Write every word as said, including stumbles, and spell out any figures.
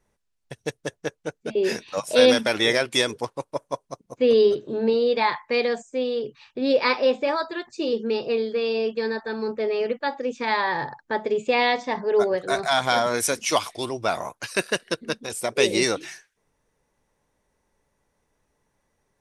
Sí. No sé, me perdí en Este, el tiempo. sí, mira, pero sí, y ah, ese es otro chisme, el de Jonathan Montenegro y Patricia, Patricia Schasgruber, no sé. Ajá, ese Schwarzenegger, ese apellido. Sí.